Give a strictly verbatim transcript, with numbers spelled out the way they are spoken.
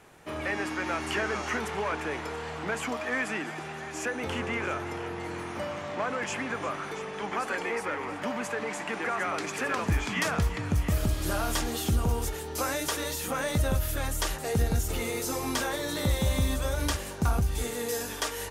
Enes Benatia, Kevin Prince Boateng, Mesut Özil, Sami Khedira, Manuel Schmiedebach, du bist der Nächste, du bist der Nächste, gib Gas, Mann, ich zähl auf dich, yeah! Lass mich los, beiß dich weiter fest, ey, denn es geht um dein Leben ab hier.